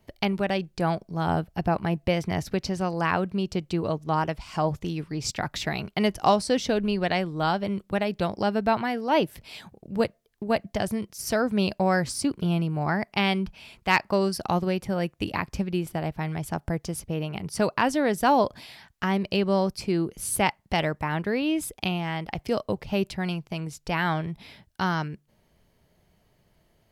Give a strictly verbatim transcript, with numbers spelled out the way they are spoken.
and what I don't love about my business, which has allowed me to do a lot of healthy restructuring. And it's also showed me what I love and what I don't love about my life, what what doesn't serve me or suit me anymore. And that goes all the way to like the activities that I find myself participating in. So as a result, I'm able to set better boundaries and I feel okay turning things down um,